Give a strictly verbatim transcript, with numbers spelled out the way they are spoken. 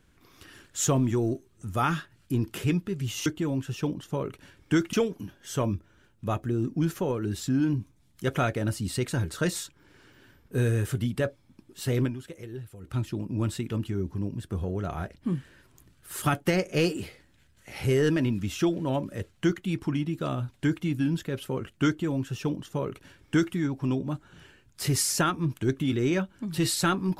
som jo var en kæmpe dygtig organisationsfolk, dygtig, som var blevet udfoldet siden, jeg plejer gerne at sige seksoghalvtreds, øh, fordi der sagde man, nu skal alle have folkepension, uanset om de har økonomisk behov eller ej. Hmm. Fra da af havde man en vision om, at dygtige politikere, dygtige videnskabsfolk, dygtige organisationsfolk, dygtige økonomer, til sammen, dygtige læger, hmm. til sammen